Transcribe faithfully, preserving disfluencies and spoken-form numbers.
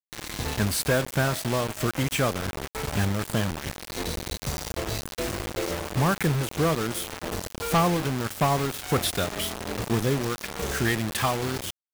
and steadfast love for each other and their family. Mark and his brothers followed in their father's footsteps, where they worked creating towers,